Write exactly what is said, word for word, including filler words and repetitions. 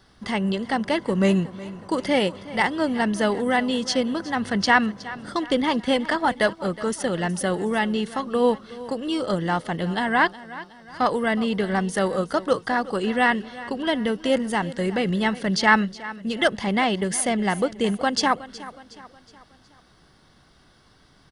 thành những cam kết của mình. Cụ thể, đã ngừng làm dầu urani trên mức năm phần trăm, không tiến hành thêm các hoạt động ở cơ sở làm dầu urani Fordo cũng như ở lò phản ứng Arak. Kho urani được làm dầu ở cấp độ cao của Iran cũng lần đầu tiên giảm tới bảy mươi lăm phần trăm. Những động thái này được xem là bước tiến quan trọng